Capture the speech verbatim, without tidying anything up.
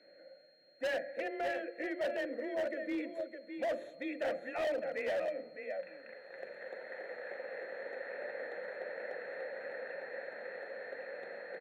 Der Himmel über dem Ruhrgebiet muss wieder blau werden.